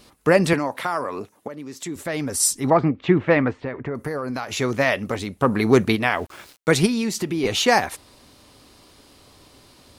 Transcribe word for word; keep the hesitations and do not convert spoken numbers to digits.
Brendan O'Carroll, when he was too famous, he wasn't too famous to, to appear in that show then, but he probably would be now. But he used to be a chef.